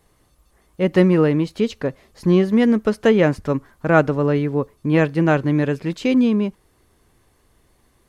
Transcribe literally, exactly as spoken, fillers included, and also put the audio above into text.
Это милое местечко с неизменным постоянством радовало его неординарными развлечениями